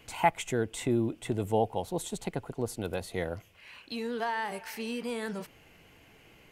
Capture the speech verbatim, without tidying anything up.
texture to, to the vocals. Let's just take a quick listen to this here. You like feeding the